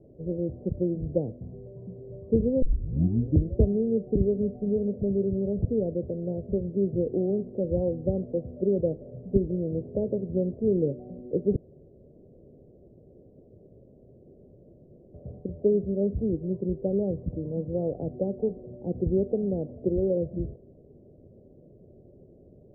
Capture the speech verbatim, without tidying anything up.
оказывается поезда. Сомнения в серьезности мирных намерений России. Об этом на Совбезе ООН сказал зампоспреда Соединенных Штатов Джон Келли. Представитель России Дмитрий Полянский назвал атаку ответом на обстрелы российских